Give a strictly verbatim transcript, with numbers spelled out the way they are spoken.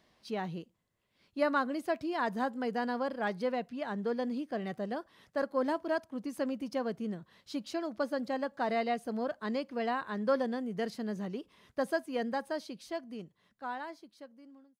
ची आहे. या मागणीसाठी आझाद मैदानावर राज्यव्यापी आंदोलनही करण्यात आलं. तर कोल्हापुरात कृती समितीच्या वतीनं शिक्षण उपसंचालक कार्यालयासमोर अनेक वेळा आंदोलनं, निदर्शनं झाली. तसंच यंदाचा शिक्षक दिन काळा शिक्षक दिन म्हणून